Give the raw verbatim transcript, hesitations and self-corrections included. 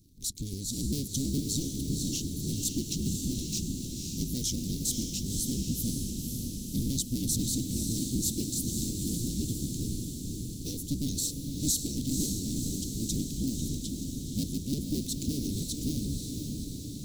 Skills. I have to exert the position for inspection and correction. Professional inspection is then performed. In this process, the camera inspects the area magnificently. After this, the spider web remote will take hold of it, have the blood webs curling its corner.